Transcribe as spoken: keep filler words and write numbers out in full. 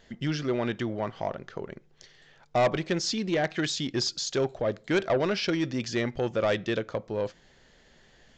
We usually want to do one hot encoding. Uh, but you can see the accuracy is still quite good. I want to show you the example that I did a couple of